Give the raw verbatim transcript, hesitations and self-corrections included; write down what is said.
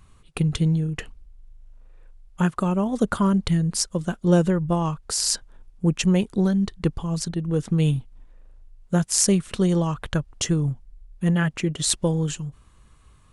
he continued. "I've got all the contents of that leather box which Maitland deposited with me. That's safely locked up too, and at your disposal."